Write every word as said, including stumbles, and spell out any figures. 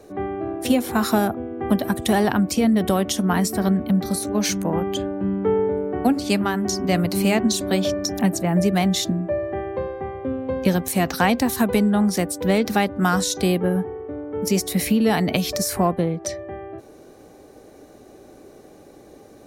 vierfache und aktuell amtierende deutsche Meisterin im Dressursport und jemand, der mit Pferden spricht, als wären sie Menschen. Ihre Pferd-Reiter-Verbindung setzt weltweit Maßstäbe und sie ist für viele ein echtes Vorbild.